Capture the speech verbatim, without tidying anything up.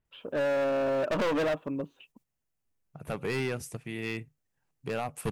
اه هو بيلعب في النصر. طب ايه يا اسطى، في ايه؟ بيلعب في